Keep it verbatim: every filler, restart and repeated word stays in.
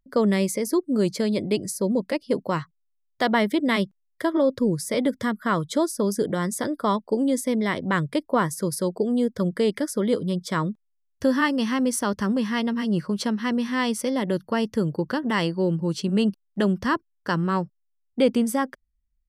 cầu này sẽ giúp người chơi nhận định số một cách hiệu quả. Tại bài viết này, các lô thủ sẽ được tham khảo chốt số dự đoán sẵn có cũng như xem lại bảng kết quả xổ số cũng như thống kê các số liệu nhanh chóng. Thứ hai ngày hai mươi sáu tháng mười hai năm hai nghìn không trăm hai mươi hai sẽ là đợt quay thưởng của các đài gồm Hồ Chí Minh, Đồng Tháp, Cà Mau. Để tìm ra